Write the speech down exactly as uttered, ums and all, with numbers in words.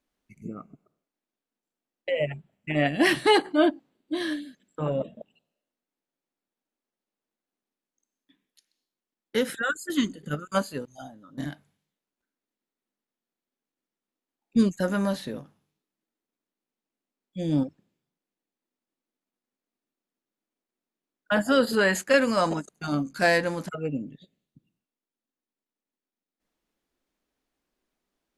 ですよ。ええ、ええ。そう。え、フランス人って食べますよね、ああいうのね。うん、食べますよ。うん。あ、そうそう、エスカルゴはもちろん、カエルも食べるんです。